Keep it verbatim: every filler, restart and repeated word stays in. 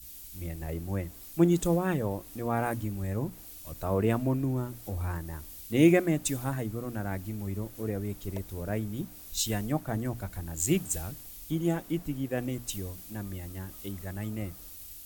mĩena ĩmwe. Mũnyito wayo nĩ wa rangi mwerũ o ta ũrĩa mũnua ũhana. Nĩ ĩgemetio haha igũrũ na rangi mũirũ ũrĩa wĩkĩrĩtwo raini cia nyoka nyoka kana zigzag iria itigithanĩtio na mĩanya ĩiganaine.